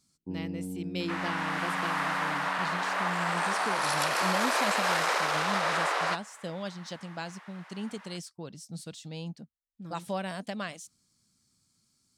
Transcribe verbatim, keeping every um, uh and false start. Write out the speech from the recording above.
Né, nesse meio da das bases aí. A gente tem muitas cores, já não só essa base que tá vendo, já já são a gente já tem base com trinta e três cores no sortimento, lá Nossa. fora até mais.